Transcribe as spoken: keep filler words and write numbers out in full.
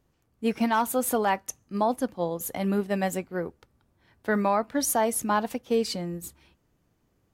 You can also select multiples and move them as a group. For more precise modifications,